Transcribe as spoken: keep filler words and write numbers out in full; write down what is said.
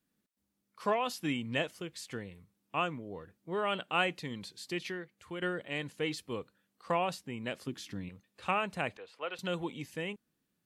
Cross the Netflix stream. I'm Ward. We're on iTunes, Stitcher, Twitter, and Facebook. Cross the Netflix stream. Contact us. Let us know what you think.